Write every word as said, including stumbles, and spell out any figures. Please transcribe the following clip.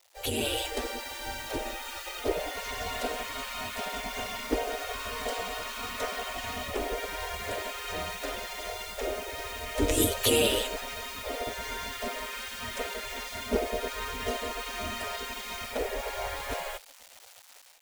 Game. The game.